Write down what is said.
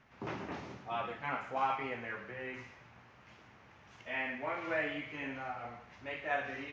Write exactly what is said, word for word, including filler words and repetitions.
Uh, they're kind of floppy and they're big. And one way you can uh, make that a bit easier